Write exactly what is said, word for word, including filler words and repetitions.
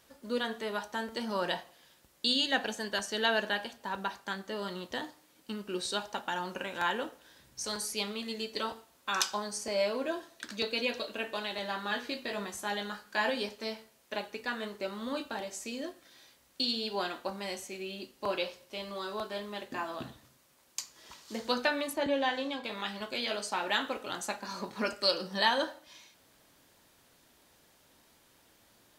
durante bastantes horas. Y la presentación la verdad que está bastante bonita, incluso hasta para un regalo. Son cien mililitros a once euros. Yo quería reponer el Amalfi, pero me sale más caro y este es prácticamente muy parecido. Y bueno, pues me decidí por este nuevo del Mercadona. Después también salió la línea, aunque me imagino que ya lo sabrán porque lo han sacado por todos lados.